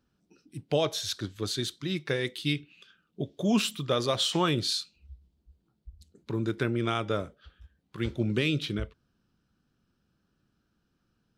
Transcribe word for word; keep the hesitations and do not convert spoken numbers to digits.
hipóteses que você explica é que o custo das ações para um determinada, para o incumbente, né,